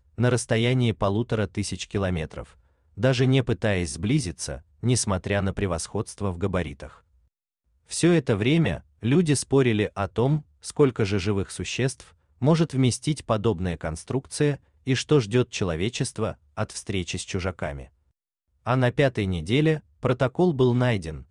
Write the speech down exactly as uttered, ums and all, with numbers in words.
на расстоянии полутора тысяч километров, даже не пытаясь сблизиться, несмотря на превосходство в габаритах. Все это время люди спорили о том, сколько же живых существ может вместить подобная конструкция и что ждет человечество от встречи с чужаками. А на пятой неделе протокол был найден,